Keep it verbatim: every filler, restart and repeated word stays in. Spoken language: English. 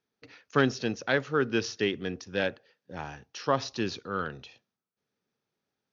For instance, I've heard this statement that uh, trust is earned.